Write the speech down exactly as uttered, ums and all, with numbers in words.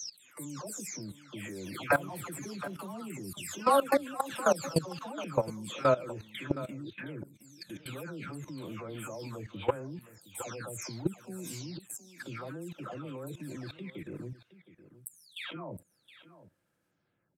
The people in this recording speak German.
Dann auf die Frieden kommen. Ja, kann ich auch schon kommen. Ich werde wissen und wollen sagen, was sie wollen, aber dazu müssen nicht zusammen mit anderen Leuten in die Kirche gehen. Genau.